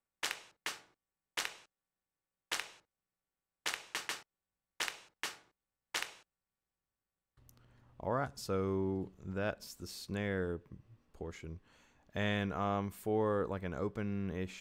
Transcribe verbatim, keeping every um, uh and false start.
Alright, so that's the snare portion. And um, for like an open-ish